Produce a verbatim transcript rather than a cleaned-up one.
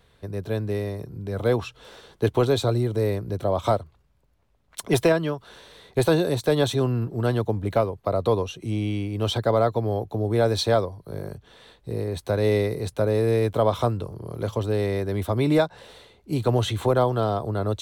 de tren de, de Reus después de salir de, de trabajar. Este año, este, este año ha sido un, un año complicado para todos y no se acabará como, como hubiera deseado. Eh, eh, estaré, estaré trabajando lejos de, de mi familia y como si fuera una, una noche